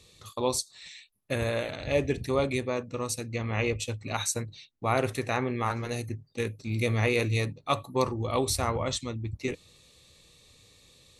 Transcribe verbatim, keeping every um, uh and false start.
خلاص آه، قادر تواجه بقى الدراسة الجامعية بشكل أحسن، وعارف تتعامل مع المناهج الت- الجامعية اللي هي أكبر وأوسع وأشمل بكتير